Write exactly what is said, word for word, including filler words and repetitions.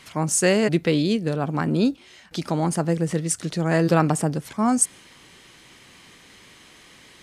français du pays, de l'Armanie, qui commence avec le service culturel de l'ambassade de France.